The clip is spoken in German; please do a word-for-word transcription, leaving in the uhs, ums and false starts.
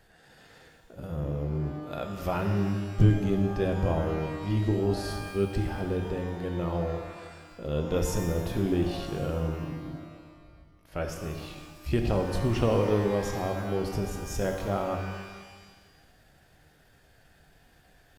Ähm, wann beginnt der Bau? Wie groß wird die Halle denn genau? Äh, das sind natürlich, ähm, weiß nicht, viertausend Zuschauer oder sowas haben muss, das ist sehr klar.